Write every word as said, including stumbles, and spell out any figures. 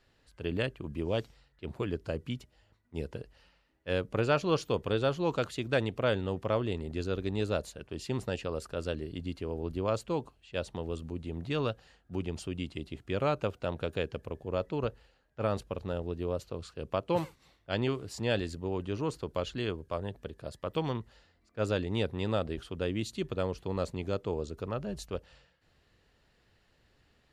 стрелять, убивать, тем более топить. Нет. Произошло что? Произошло, как всегда, неправильное управление, дезорганизация. То есть им сначала сказали, идите во Владивосток, сейчас мы возбудим дело, будем судить этих пиратов, там какая-то прокуратура транспортная владивостокская. Потом они снялись с боевого дежурства, пошли выполнять приказ. Потом им сказали, нет, не надо их сюда везти, потому что у нас не готово законодательство.